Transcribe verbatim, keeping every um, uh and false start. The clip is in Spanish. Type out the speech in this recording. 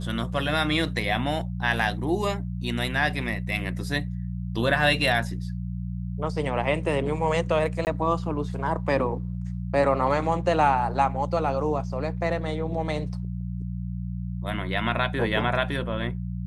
eso no es problema mío, te llamo a la grúa y no hay nada que me detenga. Entonces, tú verás a ver qué haces. No, señora gente, déme un momento a ver qué le puedo solucionar, pero, pero no me monte la, la moto a la grúa, solo espéreme ahí un momento. Bueno, llama rápido, llama rápido para ver.